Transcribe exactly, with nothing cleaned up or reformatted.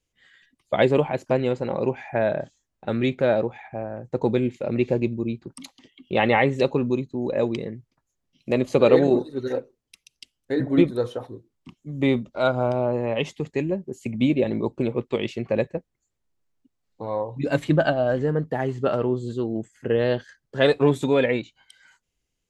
فعايز اروح اسبانيا مثلا، او اروح آه، امريكا، اروح آه، تاكو بيل في امريكا اجيب بوريتو. يعني عايز اكل بوريتو قوي يعني، ده نفسي ده ايه اجربه. البوريتو ده؟ ايه البوريتو بيب- ده؟ اشرح لي. بيبقى عيش تورتيلا بس كبير، يعني ممكن يحطوا عيشين ثلاثة. اه. بيبقى فيه بقى زي ما انت عايز بقى، رز وفراخ، تخيل رز جوه العيش،